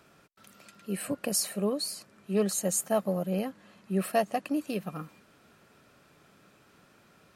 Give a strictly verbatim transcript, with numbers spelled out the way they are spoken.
Ifukk asefru-s, yules-as taɣuri, yufa-t akken i t-yebɣa.